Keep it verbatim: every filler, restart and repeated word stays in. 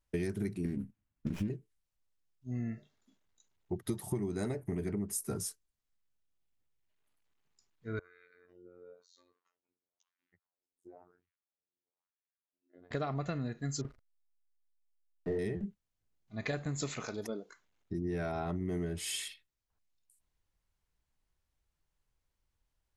غير رجلين. ماشي. مم. وبتدخل ودانك من غير ما تستأذن. كده عامة انا اتنين صفر. ايه انا كده اتنين صفر، خلي بالك. يا عم ماشي.